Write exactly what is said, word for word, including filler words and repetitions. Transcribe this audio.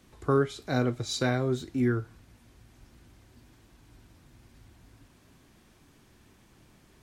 Purse out of a sow's ear.